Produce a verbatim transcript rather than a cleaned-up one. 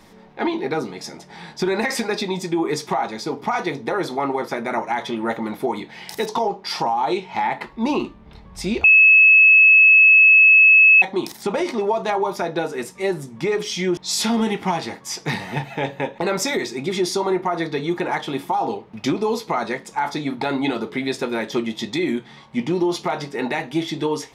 I mean, it doesn't make sense. So the next thing that you need to do is projects. So projects, there is one website that I would actually recommend for you. It's called Try Hack Me. T Hack Me. So basically what that website does is it gives you so many projects. And I'm serious, it gives you so many projects that you can actually follow. Do those projects after you've done, you know, the previous stuff that I told you to do. You do those projects and that gives you those